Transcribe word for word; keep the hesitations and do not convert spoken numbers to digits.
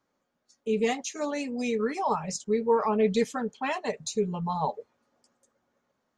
Eventually we realized we were on a different planet to Lomal.